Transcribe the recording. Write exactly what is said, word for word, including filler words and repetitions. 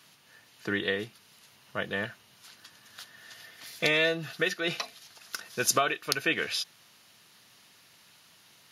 three A right there. And basically, that's about it for the figures.